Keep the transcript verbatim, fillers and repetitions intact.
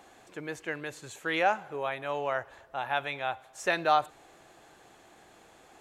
To Mister and Missus Freya, who I know are uh, having a send-off.